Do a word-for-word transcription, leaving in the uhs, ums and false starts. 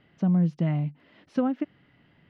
summer's day. So I feel